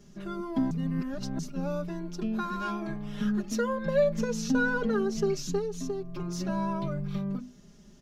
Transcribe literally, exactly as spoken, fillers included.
Restless love into power. I don't mean to sound narcissistic and sour, but